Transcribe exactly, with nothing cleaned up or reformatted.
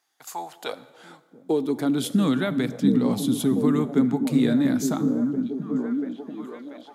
Foten. Och då kan du snurra bättre i glaset så du får upp en bouquet i näsan.